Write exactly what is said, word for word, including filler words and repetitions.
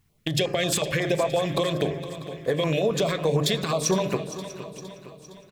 ନିଜ ପାଇଁ ସଫେଇ ଦେବା ବନ୍ଦ କରନ୍ତୁ ଏବଂ ମୁଁ ଯାହା କହୁଛି ତାହା ଶୁଣନ୍ତୁ।